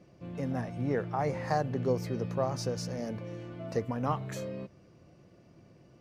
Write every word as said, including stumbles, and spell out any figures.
In that year, I had to go through the process and take my knocks.